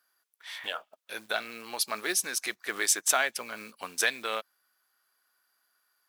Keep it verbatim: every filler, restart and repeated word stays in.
Ja. Dann muss man wissen, es gibt gewisse Zeitungen und Sender,